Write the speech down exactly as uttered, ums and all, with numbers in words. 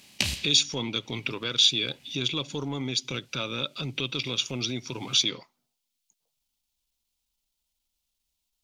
És font de controvèrsia i és la forma més tractada en totes les fonts d'informació.